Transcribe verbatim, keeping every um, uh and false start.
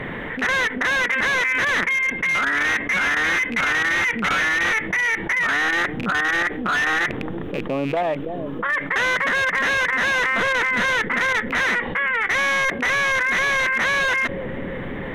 They're coming back.